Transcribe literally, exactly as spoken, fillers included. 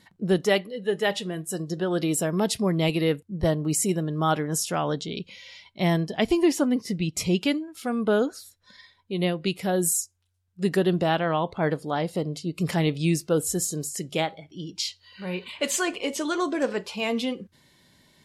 The de- the detriments and debilities are much more negative than we see them in modern astrology. And I think there's something to be taken from both, you know, because the good and bad are all part of life, and you can kind of use both systems to get at each. Right. It's like, it's a little bit of a tangent,